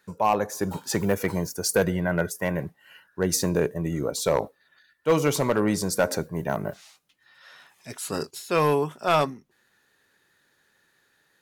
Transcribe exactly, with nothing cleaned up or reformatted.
symbolic significance to studying and understanding race in the in the U S. So those are some of the reasons that took me down there. Excellent. So um,